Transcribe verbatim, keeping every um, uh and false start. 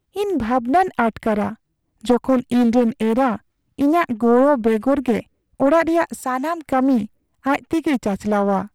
ᱤᱧ ᱵᱷᱟᱵᱽᱱᱟᱧ ᱟᱴᱠᱟᱨᱟ ᱡᱚᱠᱷᱚᱱ ᱤᱧᱨᱮᱱ ᱮᱨᱟ ᱤᱧᱟᱹᱜ ᱜᱚᱲᱚ ᱵᱮᱜᱚᱨ ᱜᱮ ᱚᱲᱟᱜ ᱨᱮᱭᱟᱜ ᱥᱟᱱᱟᱢ ᱠᱟᱹᱢᱤ ᱟᱡ ᱛᱮᱜᱮᱭ ᱪᱟᱪᱟᱞᱟᱣᱟ ᱾